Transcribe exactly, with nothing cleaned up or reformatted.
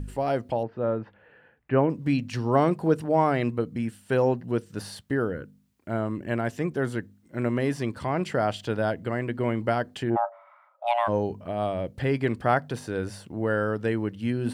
five, Paul says, don't be drunk with wine, but be filled with the Spirit. Um, and I think there's a, an amazing contrast to that, going to going back to you know, uh, pagan practices where they would use